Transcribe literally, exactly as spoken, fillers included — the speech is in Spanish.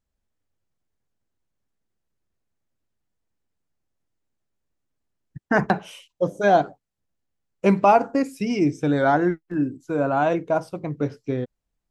O sea, en parte sí, se le da el, se dará el caso que, empe-